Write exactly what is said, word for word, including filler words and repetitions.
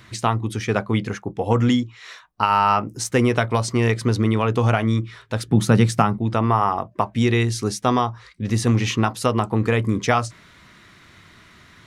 stánku, což je takový trošku pohodlí. A stejně tak vlastně, jak jsme zmiňovali to hraní, tak spousta těch stánků tam má papíry s listama, kdy ty se můžeš napsat na konkrétní čas.